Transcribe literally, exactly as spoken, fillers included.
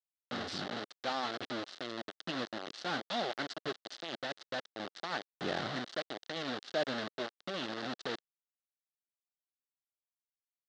God isn't saying the king is my son. Oh, I'm supposed to see that's that's the Messiah. Yeah. In Second Samuel seven and fourteen, when he says,